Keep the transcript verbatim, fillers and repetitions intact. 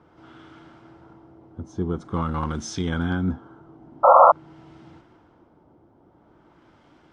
Let's see what's going on in C N N.